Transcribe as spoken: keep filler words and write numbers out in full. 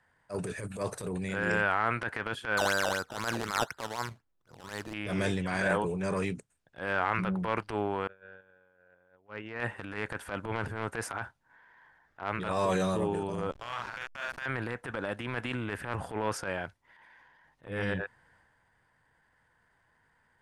او بتحب اكتر اغنيه ليه؟ آه عندك يا باشا تملي معاك طبعا. الأغنية دي تملي جامدة معاك أوي. اغنيه رهيبه. آه عندك مم. برضو آه وياه اللي هي كانت في ألبوم ألفين وتسعة. عندك اه يا نهار ابيض، برضو اه. اه حاجات بقى فاهم اللي هي بتبقى القديمة دي اللي فيها الخلاصة يعني. آه، مم.